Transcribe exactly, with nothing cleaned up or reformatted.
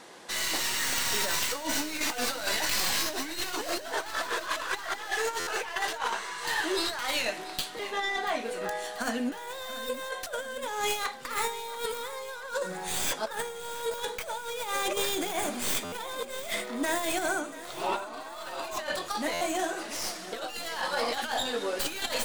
너무 분위기 반전 아니야? 분위기 아니야. 하나 이거잖아. 얼마나 울어야 알아요. 얼마나 그래 나요. 진짜 똑같아. 여기가 약간 뒤에가